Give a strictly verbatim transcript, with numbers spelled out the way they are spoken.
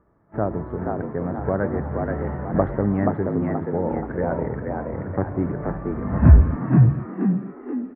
Insomma, perché è una squadra che squadra che basta un niente, basta un niente può creare, creare fastidio, fastidio.